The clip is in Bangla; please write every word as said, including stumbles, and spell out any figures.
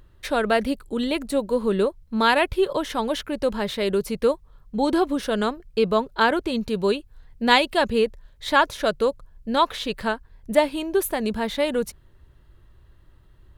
সর্বাধিক উল্লেখযোগ্য হল মারাঠি ও সংস্কৃত ভাষায় রচিত বুধভূষণম এবং আরও তিনটি বই, নায়িকাভেদ, সাত শতক, নখশিখা, যা হিন্দুস্তানি ভাষায় রচিত।